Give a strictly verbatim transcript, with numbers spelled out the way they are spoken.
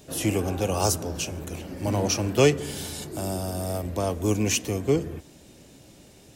Сүйлөгөндөр аз болушу мүмкүн. Мына ошондой баягы көрүнүштөгү